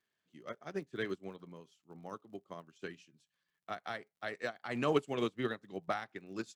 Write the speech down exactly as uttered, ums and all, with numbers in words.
you. I, I think today was one of the most remarkable conversations. I, I, I, I know it's one of those people are going to have to go back and listen